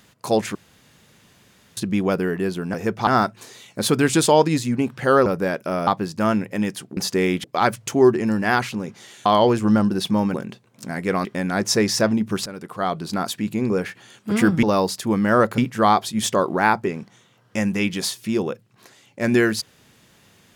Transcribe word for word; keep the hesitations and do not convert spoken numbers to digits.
culture to be, whether it is or not hip hop. And so there's just all these unique parallels that uh, hop has done, and it's one stage. I've toured internationally. I always remember this moment. I get on, and I'd say seventy percent of the crowd does not speak English, but mm. your parallels to America, beat drops, you start rapping, and they just feel it. And there's